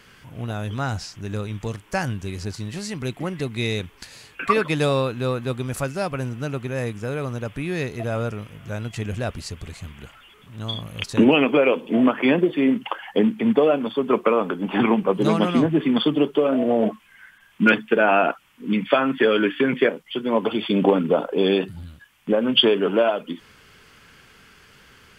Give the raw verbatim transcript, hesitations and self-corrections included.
una vez más, de lo importante que es el cine. Yo siempre cuento que creo que lo, lo, lo que me faltaba para entender lo que era la dictadura cuando era pibe era ver La Noche de los Lápices, por ejemplo. ¿No? O sea, bueno, claro, imagínate si en, en todas nosotros, perdón que te interrumpa, pero no, imagínate no, no. si nosotros toda no, nuestra infancia, adolescencia, yo tengo casi cincuenta, eh, uh-huh. La Noche de los Lápices,